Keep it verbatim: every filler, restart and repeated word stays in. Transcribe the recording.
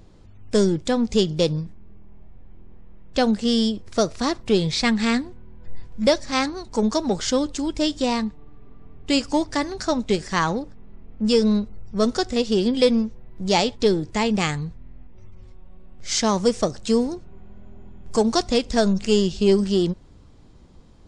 từ trong thiền định. Trong khi Phật Pháp truyền sang Hán, đất Hán cũng có một số chú thế gian. Tuy cố cánh không tuyệt hảo, nhưng vẫn có thể hiển linh giải trừ tai nạn. So với Phật chú, cũng có thể thần kỳ hiệu nghiệm.